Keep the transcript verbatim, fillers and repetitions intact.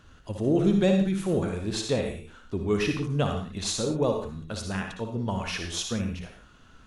Of all who bend before her this day, the worship of none is so welcome as that of the martial stranger.